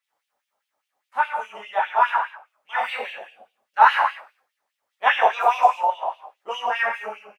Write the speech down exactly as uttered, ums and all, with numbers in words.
ถ้าคุณยืนยันว่าไม่ให้ได้งั้นเดี๋ยวนี้เขาบอกโรงแรมคุณ